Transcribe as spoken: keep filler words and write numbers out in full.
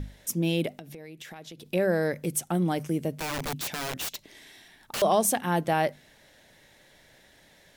made a very tragic error, it's unlikely that they will be charged. I'll also add that